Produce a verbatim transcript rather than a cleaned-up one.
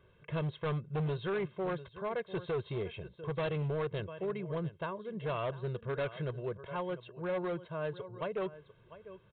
comes from the Missouri Forest Products Association, providing more than forty-one thousand jobs in the production of wood pallets, railroad ties, white oak,